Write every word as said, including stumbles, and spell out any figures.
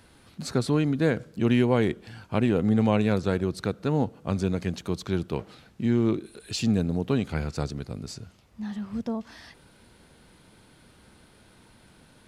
ですからそういう意味でより弱いあるいは身の回りにある材料を使っても安全な建築を作れるという信念のもとに開発を始めたんです。なるほど。